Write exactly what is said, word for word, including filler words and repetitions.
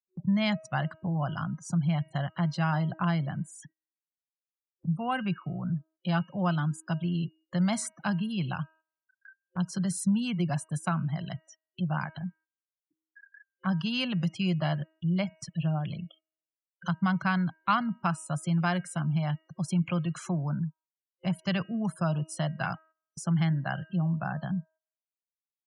nätverk på Åland som heter Agile Islands. Vår vision är att Åland ska bli det mest agila, alltså det smidigaste samhället i världen. Agil betyder lättrörlig, att man kan anpassa sin verksamhet och sin produktion efter det oförutsedda som händer i omvärlden.